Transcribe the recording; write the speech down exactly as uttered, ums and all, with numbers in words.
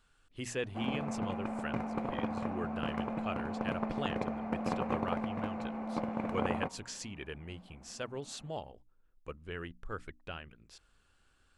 He said he and some other friends of his, who were diamond cutters, had a plant in the midst of the Rocky Mountains, where they had succeeded in making several small, but very perfect diamonds.